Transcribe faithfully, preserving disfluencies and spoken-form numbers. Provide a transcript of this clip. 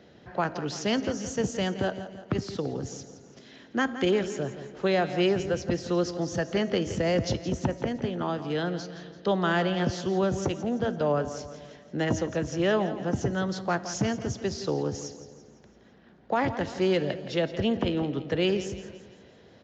quatrocentas e sessenta pessoas. Na terça, foi a vez das pessoas com setenta e sete e setenta e nove anos tomarem a sua segunda dose. Nessa ocasião, vacinamos quatrocentas pessoas. Quarta-feira, dia trinta e um do três,